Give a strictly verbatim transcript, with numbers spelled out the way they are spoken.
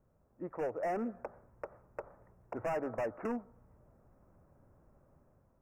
equals n divided by two.